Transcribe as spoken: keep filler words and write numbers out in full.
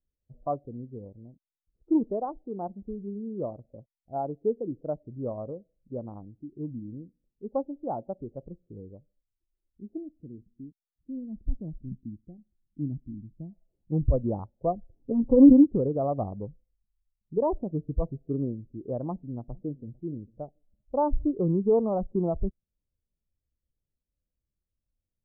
Asfalto New Journey. Scooter Assi Marketing di New York, alla ricerca di tracce di oro, diamanti, rubini e qualsiasi altra pietra preziosa. I suoi attrezzi sono una spatola sentita, una pinza, un po' di acqua e un contenitore da lavabo. Grazie a questi pochi strumenti e armati di una pazienza infinita, Rassi ogni giorno raccimula